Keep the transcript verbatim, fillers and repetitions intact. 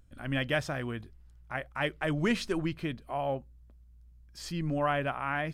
I mean, I guess I would, I, I, I wish that we could all see more eye to eye